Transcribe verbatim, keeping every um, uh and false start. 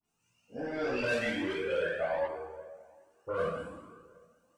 Maybe with a call permanent.